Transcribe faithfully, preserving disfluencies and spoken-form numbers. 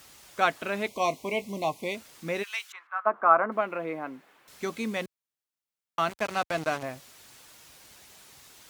ਘਟ ਰਹੇ ਕਾਰਪੋਰੇਟ ਮੁਨਾਫੇ ਮੇਰੇ ਲਈ ਚਿੰਤਾ ਦਾ ਕਾਰਨ ਬਣ ਰਹੇ ਹਨ ਕਿਉਂਕਿ ਮੈਨੂੰ ਭੁਗਤਾਨ ਕਰਨਾ ਪੈਂਦਾ ਹੈ।